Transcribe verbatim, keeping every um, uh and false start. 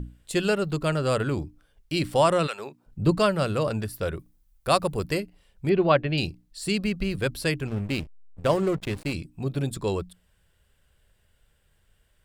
చిల్లర దుకాణదారులు ఈ ఫారాలను దుకాణాల్లో అందిస్తారు, కాకపోతే మీరు వాటిని సిబిపి వెబ్సైటు నుండి డౌన్లోడ్ చేసి ముద్రించుకోవచ్చు.